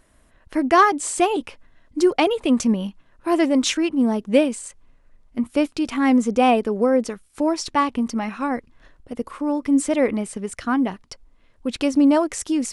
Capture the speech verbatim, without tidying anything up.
For God's sake, do anything to me rather than treat me like this. And fifty times a day the words are forced back into my heart by the cruel considerateness of his conduct, which gives me no excuse